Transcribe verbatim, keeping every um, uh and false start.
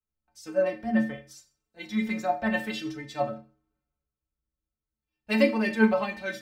so that it benefits. They do things that are beneficial to each other. They think what they're doing behind closed